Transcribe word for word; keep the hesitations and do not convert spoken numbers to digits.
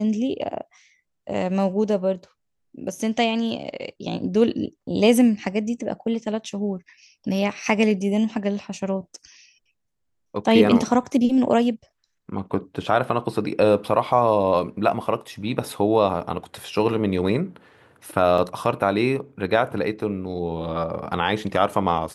فريندلي موجودة برضو. بس انت يعني يعني دول لازم الحاجات دي تبقى كل ثلاث شهور، اللي هي حاجة للديدان وحاجة للحشرات. اوكي. طيب انت انا خرجت بيه من قريب؟ ما كنتش عارف انا القصه دي أه، بصراحه. لا، ما خرجتش بيه، بس هو انا كنت في الشغل من يومين، فاتاخرت عليه، رجعت لقيت انه آه، انا عايش، انت عارفه، مع